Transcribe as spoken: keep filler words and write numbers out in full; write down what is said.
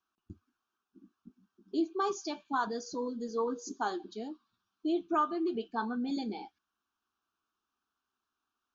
If my stepfather sold this old sculpture, he'd probably become a millionaire.